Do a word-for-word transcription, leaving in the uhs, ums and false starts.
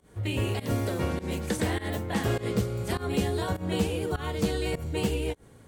And don't make a stand about it. Tell me you love me. Why did you leave me?